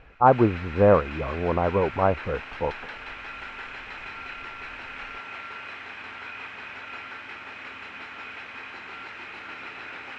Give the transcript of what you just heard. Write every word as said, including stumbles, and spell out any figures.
I was very young when I wrote my first book.